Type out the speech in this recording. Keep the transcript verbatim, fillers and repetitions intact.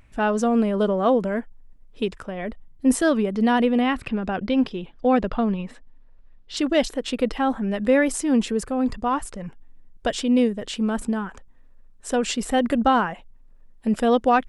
If I was only a little older, he declared, and Sylvia did not even ask him about Dinky or the ponies. She wished that she could tell him that very soon she was going to Boston, but she knew that she must not. So she said goodbye, and Philip walked